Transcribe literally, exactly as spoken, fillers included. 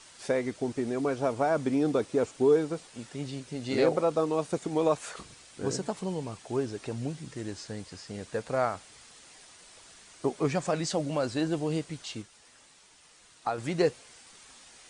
segue com o pneu, mas já vai abrindo aqui as coisas. Entendi, entendi. Lembra Eu... da nossa simulação. Você está falando uma coisa que é muito interessante, assim, até para... Eu, eu já falei isso algumas vezes, eu vou repetir. A vida é